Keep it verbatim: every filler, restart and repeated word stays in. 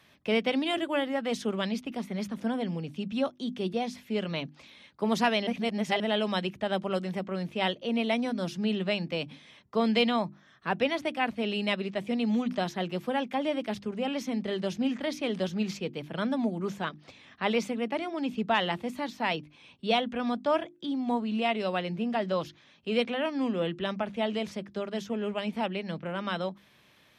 que determina irregularidades urbanísticas en esta zona del municipio y que ya es firme. Como saben, la sentencia de la Loma dictada por la Audiencia Provincial en el año dos mil veinte condenó a penas de cárcel, inhabilitación y multas al que fuera alcalde de Casturdiales entre el dos mil tres y el dos mil siete, Fernando Muguruza, al exsecretario municipal, a César Saiz, y al promotor inmobiliario, Valentín Galdós, y declaró nulo el plan parcial del sector de suelo urbanizable no programado